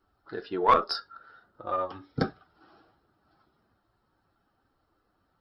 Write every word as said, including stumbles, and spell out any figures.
if you want. Um,